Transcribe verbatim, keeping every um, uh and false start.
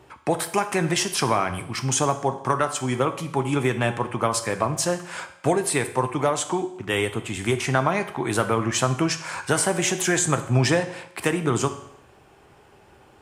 Pod tlakem vyšetřování už musela prodat svůj velký podíl v jedné portugalské bance. Policie v Portugalsku, kde je totiž většina majetku Isabel dos Santos, zase vyšetřuje smrt muže, který byl zodpovědný